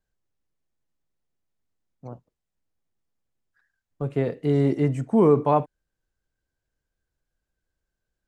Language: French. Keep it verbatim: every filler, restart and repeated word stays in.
Ouais. Ok. Et, et du coup, euh, par rapport